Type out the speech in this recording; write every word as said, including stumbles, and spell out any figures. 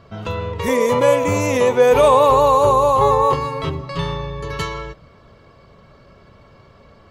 y me liberó.